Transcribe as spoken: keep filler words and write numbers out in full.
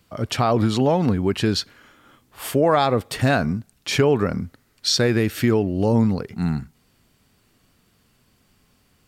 a child who's lonely, which is four out of ten children say they feel lonely. Mm.